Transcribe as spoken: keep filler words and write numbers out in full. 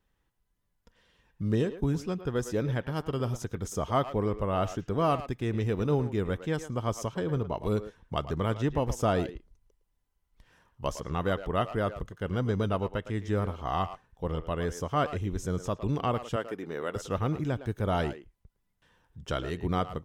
මෙය ක්වීන්ස්ලන්ත වැසියන් හැට හතර දහසකට සහ කොරල් පරාශ්‍රිතව ආර්ථිකයේ මෙහෙවන ඔවුන්ගේ රැකියා සඳහා සහාය වන බව මධ්‍යම රාජ්‍යය පවසයි. වසර නවයක් පුරා ක්‍රියාත්මක කරන මෙම නව පැකේජය හරහා කොරල් පරය සහ එහි වෙසෙන සතුන් ආරක්ෂා කිරීමේ වැඩසටහන් ඉලක්ක කරයි. ජලයේ ගුණාත්මක